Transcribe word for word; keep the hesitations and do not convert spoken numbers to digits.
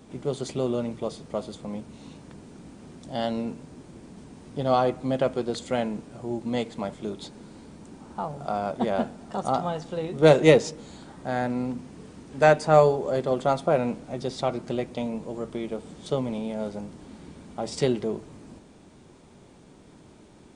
it was a slow learning process, process for me. And, you know, I met up with this friend who makes my flutes. Wow. Uh, yeah. Customized uh, flutes. Well, yes. And that's how it all transpired. And I just started collecting over a period of so many years, and I still do.